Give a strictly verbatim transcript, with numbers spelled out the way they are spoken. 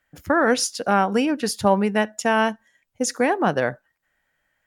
First, uh, Leo just told me that uh, his grandmother